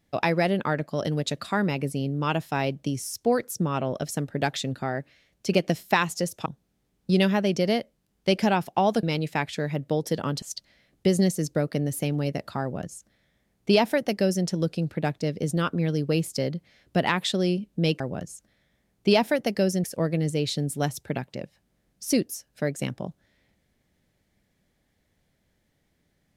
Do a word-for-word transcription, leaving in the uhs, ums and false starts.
I read an article in which a car magazine modified the sports model of some production car to get the fastest possible. You know how they did it? They cut off all the manufacturer had bolted onto it. Business is broken the same way that car was. The effort that goes into looking productive is not merely wasted, but actually make car was. The effort that goes into organizations less productive. Suits, for example.